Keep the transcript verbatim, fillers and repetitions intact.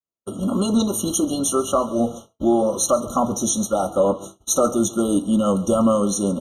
You know, maybe in the future, Games Workshop will will start the competitions back up, start those great, you know, demos and